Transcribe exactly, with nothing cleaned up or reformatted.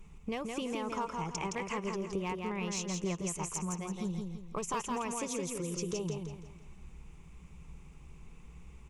No female coquette ever coveted the admiration of the other sex more than he, or sought more assiduously to gain it.